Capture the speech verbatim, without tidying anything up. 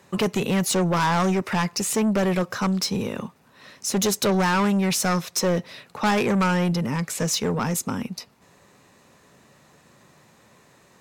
get the answer while you're practicing, but it'll come to you. So just allowing yourself to quiet your mind and access your wise mind.